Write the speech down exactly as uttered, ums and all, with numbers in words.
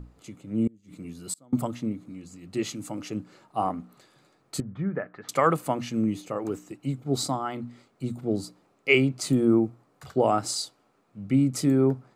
you can use. You can use the sum function, you can use the addition function. Um, to do that, to start a function, you start with the equal sign equals A two plus B two,